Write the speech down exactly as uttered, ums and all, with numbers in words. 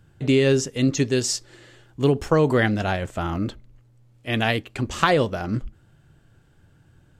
ideas into this little program that I have found, and I compile them.